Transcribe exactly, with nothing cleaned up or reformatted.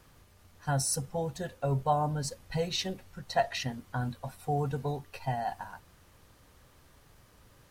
has supported Obama's Patient Protection and Affordable Care Act.